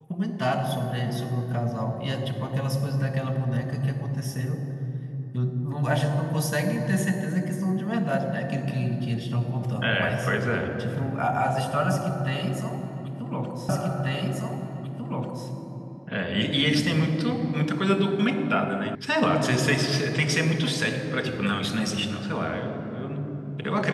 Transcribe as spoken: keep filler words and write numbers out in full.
Documentário sobre, sobre o casal. E é tipo aquelas coisas daquela boneca que aconteceram. Eu não- a gente não consegue ter certeza que são de verdade, né? Aquilo que, que eles estão contando. É, Mas, pois é. tipo, a- as histórias que tem são muito loucas. As que tem são muito loucas. É, e, e eles têm muito, muita coisa documentada, né? Sei lá, você, você- você tem que ser muito cético pra, tipo, não, isso não existe, não, sei lá. Eu, eu, eu acredito